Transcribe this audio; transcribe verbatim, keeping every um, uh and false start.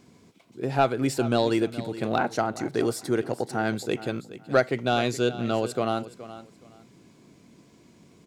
have at least a melody that people can latch onto. If they listen to it a couple times, they can recognize it and know what's going on.